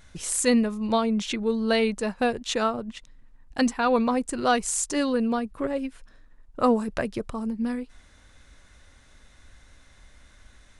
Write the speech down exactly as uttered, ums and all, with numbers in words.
The sin of mine she will lay to her charge. And how am I to lie still in my grave? Oh, I beg your pardon, Mary.